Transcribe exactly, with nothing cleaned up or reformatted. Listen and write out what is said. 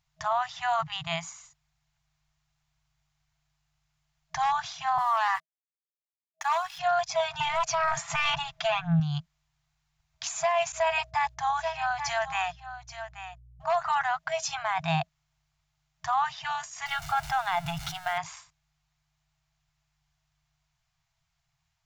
投票日です。投票は、投票所入場整理券に記載された投票所でごごろくじまで投票することができます。